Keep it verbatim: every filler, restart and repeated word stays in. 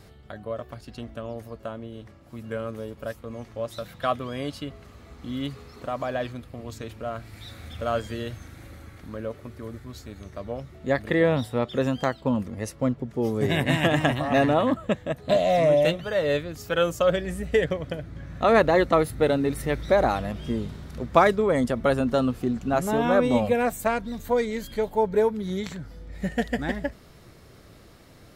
Agora, a partir de então, eu vou estar me cuidando aí para que eu não possa ficar doente e trabalhar junto com vocês para trazer o melhor conteúdo possível, tá bom? E a Obrigado. criança vai apresentar quando? Responde pro povo aí. Não é não? É. Muito em breve, esperando só o Eliseu. Na verdade, eu tava esperando ele se recuperar, né? Porque o pai doente apresentando o filho que nasceu não, não é bom. Não, engraçado não foi isso, que eu cobrei o mijo, né?